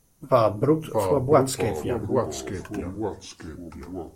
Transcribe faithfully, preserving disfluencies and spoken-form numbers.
Wa't brûkt foar boadskipjen.